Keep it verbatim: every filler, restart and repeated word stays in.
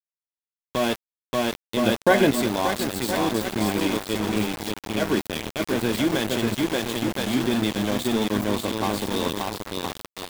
But but in the pregnancy loss and stillbirth community, it means everything. Because as you mentioned, you mentioned you didn't even know stillbirth was a possibility.